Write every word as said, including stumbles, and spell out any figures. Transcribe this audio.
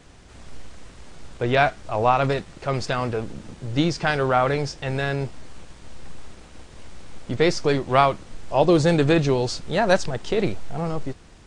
But yet, a lot of it comes down to these kind of routings, and then you basically route all those individuals. Yeah, that's my kitty. I don't know if you